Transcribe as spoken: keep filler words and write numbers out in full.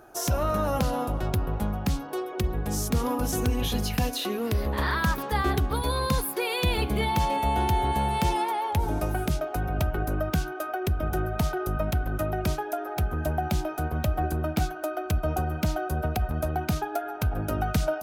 Сон, снова слышать хочу. Автобус нигде.